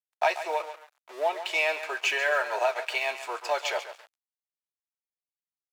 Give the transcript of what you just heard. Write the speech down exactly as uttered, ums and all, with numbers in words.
I thought one can per chair and we'll have a can for a touch-up.